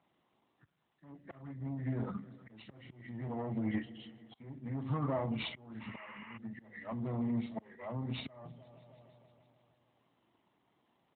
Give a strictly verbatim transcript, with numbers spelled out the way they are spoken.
Everything here, especially if you get older, you, you've heard all the stories about it in the beginning. I'm going to use it. I'm going to start